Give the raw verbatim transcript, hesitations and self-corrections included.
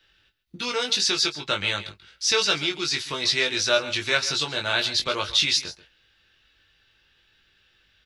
Durante seu sepultamento, seus amigos e fãs realizaram diversas homenagens para o artista.